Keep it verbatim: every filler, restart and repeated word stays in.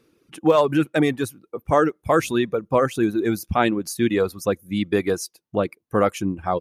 Well, just I mean, just part partially, but partially it was, it was Pinewood Studios was like the biggest like production house